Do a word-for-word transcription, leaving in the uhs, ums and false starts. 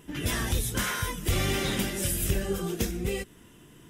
Now it's my dance to the music.